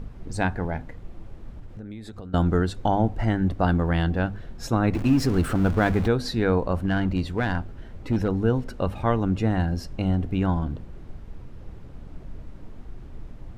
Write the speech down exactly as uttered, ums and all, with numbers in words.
Zacharek. The musical numbers, all penned by Miranda, slide easily from the braggadocio of nineties rap to the lilt of Harlem jazz and beyond.